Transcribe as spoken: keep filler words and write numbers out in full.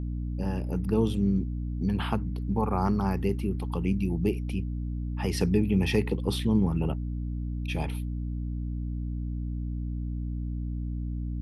آه، اتجوز م- من حد بره عن عاداتي وتقاليدي وبيئتي هيسبب لي مشاكل اصلا ولا لا؟ مش عارف.